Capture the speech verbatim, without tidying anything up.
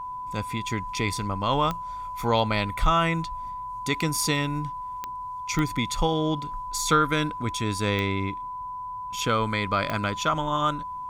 that featured Jason Momoa, For All Mankind, Dickinson, Truth Be Told, Servant, which is a show made by M. Night Shyamalan,